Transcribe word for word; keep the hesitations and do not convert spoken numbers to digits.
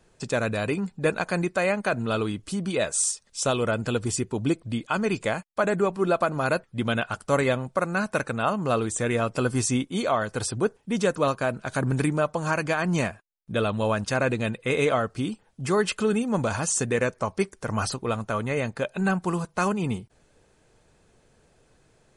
secara daring dan akan ditayangkan melalui P B S, saluran televisi publik di Amerika, pada dua puluh delapan Maret, di mana aktor yang pernah terkenal melalui serial televisi E R tersebut dijadwalkan akan menerima penghargaannya. Dalam wawancara dengan A A R P, George Clooney membahas sederet topik termasuk ulang tahunnya yang ke enam puluh tahun ini.